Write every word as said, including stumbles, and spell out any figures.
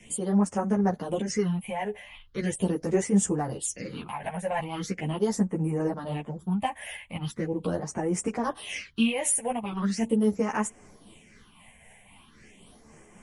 sigue mostrando el mercado residencial en los territorios insulares. Eh, hablamos de Baleares y Canarias, entendido de manera conjunta en este grupo de la estadística, y es, bueno, pues esa tendencia hasta